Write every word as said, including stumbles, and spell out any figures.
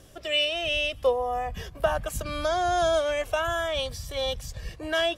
Three, four, buckle some more. Five, six, Nike.